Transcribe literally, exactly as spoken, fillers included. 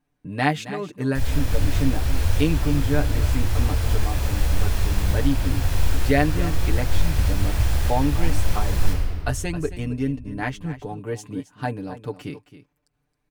National election ꯀꯝꯃꯤꯁꯟꯅ ꯏꯪ ꯀꯨꯝꯖꯥ ꯂꯤꯁꯤꯡ ꯑꯃ ꯆꯃꯥꯄꯟ ꯃꯔꯐꯨ ꯃꯔꯤꯒꯤ ꯖꯦꯅꯔꯦꯜ ꯏꯂꯦꯛꯁꯟꯒꯤꯗꯃꯛ ꯀꯣꯡꯒ꯭ꯔꯦꯁ ꯑꯥꯏ ꯒꯤ ꯑꯁꯦꯡꯕ ꯏꯟꯗꯤꯌꯟ ꯅꯦꯁꯅꯦꯜ ꯀꯣꯡꯒ꯭ꯔꯦꯁꯅꯤ ꯍꯥꯏꯅ ꯂꯥꯎꯊꯣꯛꯈꯤ꯫